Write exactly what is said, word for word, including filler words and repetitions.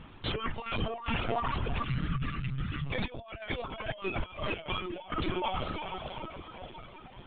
Swim platform. If you want to